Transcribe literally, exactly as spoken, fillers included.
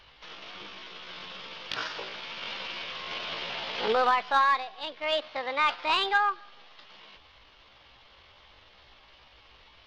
We'll move our saw to increase to the next angle.